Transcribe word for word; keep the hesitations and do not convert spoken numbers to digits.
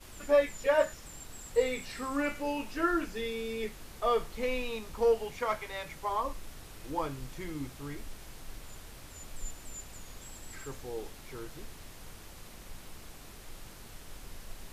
Winnipeg Jets, a triple jersey of Kane, Kovalchuk, and Antropov. One, two, three. Triple jersey.